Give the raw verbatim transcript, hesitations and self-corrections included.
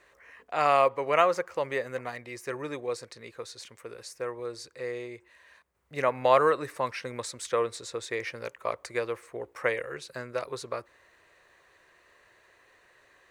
Uh, but when I was at Columbia in the nineties, there really wasn't an ecosystem for this. There was a, you know, moderately functioning Muslim Students Association that got together for prayers, and that was about